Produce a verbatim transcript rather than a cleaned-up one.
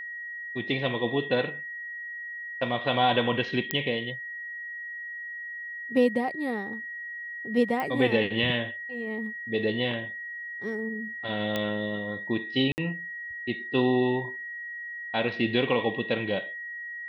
Kucing sama komputer. Sama-sama ada mode sleep-nya kayaknya. Bedanya, Oh, bedanya. bedanya. Iya. Bedanya Mm. eh kucing itu harus tidur kalau komputer enggak.